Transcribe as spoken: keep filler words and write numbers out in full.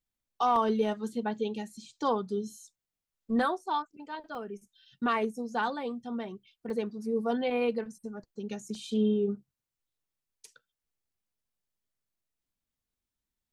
Olha, você vai ter que assistir todos. Não só os Vingadores, mas os além também. Por exemplo, Viúva Negra, você vai ter que assistir.